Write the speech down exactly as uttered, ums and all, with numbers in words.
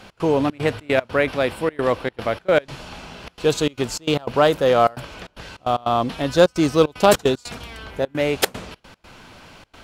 cool. Let me hit the uh, brake light for you real quick if I could, just so you can see how bright they are. Um, and just these little touches that make